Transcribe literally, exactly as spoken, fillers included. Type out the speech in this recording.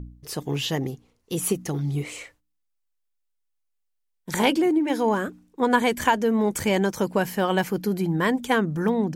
ne seront jamais, et c'est tant mieux. Règle numéro un, on arrêtera de montrer à notre coiffeur la photo d'une mannequin blonde